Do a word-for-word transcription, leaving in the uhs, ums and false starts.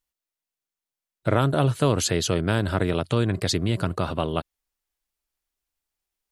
Rand al'Thor seisoi mäenharjalla toinen käsi miekan kahvalla